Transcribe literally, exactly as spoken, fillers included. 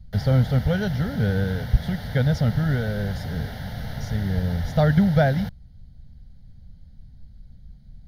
C'est un, un projet de jeu, euh, pour ceux qui connaissent un peu, euh, c'est euh, Stardew Valley.